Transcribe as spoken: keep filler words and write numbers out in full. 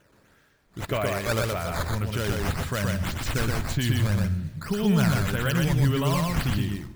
This guy, Eliphaz, one of Job's friends, says to him, "Call now, is there anyone who will answer you?"